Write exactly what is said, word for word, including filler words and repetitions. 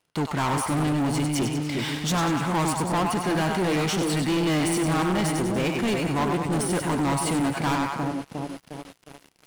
u pravoslavnoj muzici. Žanr horskog koncerta datira još od sredine sedamnaestog veka i prvobitno se odnosio na kraj